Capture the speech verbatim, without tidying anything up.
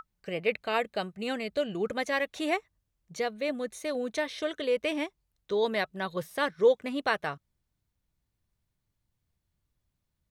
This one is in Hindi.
क्रेडिट कार्ड कंपनियों ने तो लूट मचा रखी है। जब वे मुझसे ऊँचा शुल्क लेते हैं तो मैं अपना गुस्सा रोक नहीं पाता।